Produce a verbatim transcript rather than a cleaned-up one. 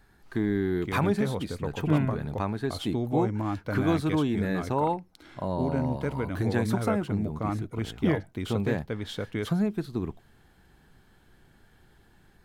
그 밤을 셀 수도 있습니다. 초반부에는 밤을 셀 수도 있고 그것으로 인해서 어, 굉장히 속상할 경우도 있을 거예요. 그런데 선생님께서도 그렇고